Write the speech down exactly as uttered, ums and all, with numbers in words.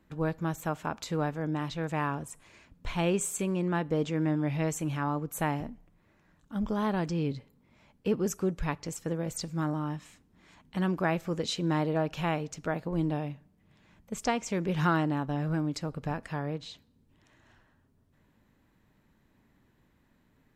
work myself up to over a matter of hours, pacing in my bedroom and rehearsing how I would say it. I'm glad I did. It was good practice for the rest of my life, and I'm grateful that she made it okay to break a window. The stakes are a bit higher now, though, when we talk about courage.